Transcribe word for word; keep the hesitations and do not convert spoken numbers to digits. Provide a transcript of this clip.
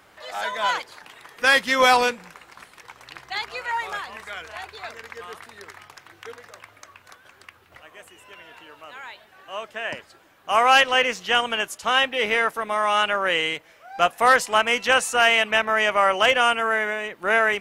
Thank you so I got much. It. Thank you, Ellen. Thank you very much. You got it. Thank you. I'm going to give this to you. Here we go. I guess he's giving it to your mother. All right. Okay. All right, ladies and gentlemen, it's time to hear from our honoree. But first, let me just say, in memory of our late honorary